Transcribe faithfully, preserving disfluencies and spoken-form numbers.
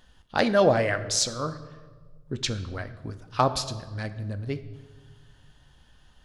"I know I am, sir," returned Wang with obstinate magnanimity.